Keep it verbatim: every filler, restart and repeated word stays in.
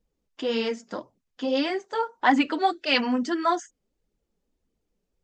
¿Qué esto? ¿Qué esto? Así como que muchos nos